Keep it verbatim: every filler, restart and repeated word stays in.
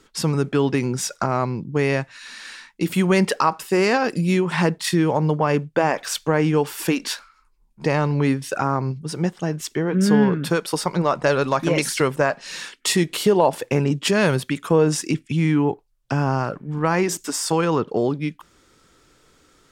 some of the buildings um, where if you went up there, you had to, on the way back, spray your feet down with, um, was it methylated spirits mm. or terps or something like that, or like yes. a mixture of that, to kill off any germs, because if you uh, raised the soil at all, you